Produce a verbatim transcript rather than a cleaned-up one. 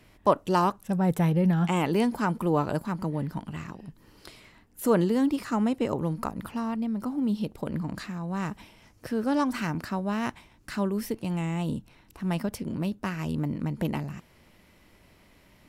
ปลดล็อกสบายใจด้วยเนาะแอบเรื่องความกลัวและความกังวลของเราส่วนเรื่องที่เขาไม่ไปอบรมก่อนคลอดเนี่ยมันก็คงมีเหตุผลของเขาว่าคือก็ลองถามเขาว่าเขารู้สึกยังไงทำไมเขาถึงไม่ไปมันมันเป็นอะไร